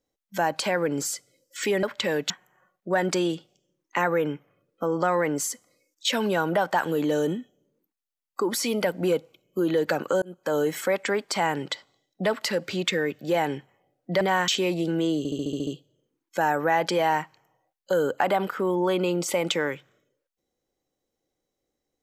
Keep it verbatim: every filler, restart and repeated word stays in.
và Terence, Phil Doctor, Wendy, Aaron và Lawrence trong nhóm đào tạo người lớn. Cũng xin đặc biệt gửi lời cảm ơn tới Frederick Tant, Doctor Peter Yan, Donna Chiayimi và Radia ở Adam Crew Learning Center.